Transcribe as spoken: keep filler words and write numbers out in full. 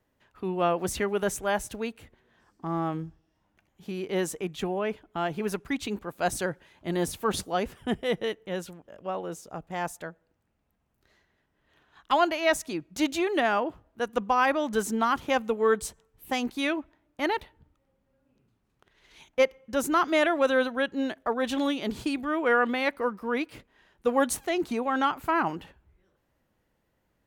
who uh, was here with us last week. Um, he is a joy. Uh, he was a preaching professor in his first life, as well as a pastor. I wanted to ask you, did you know that the Bible does not have the words thank you in it? It does not matter whether it's written originally in Hebrew, Aramaic, or Greek. The words thank you are not found.